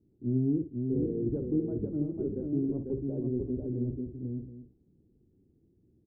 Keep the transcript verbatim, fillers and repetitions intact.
E é, eu já estou imaginando, eu já fiz uma postagem recentemente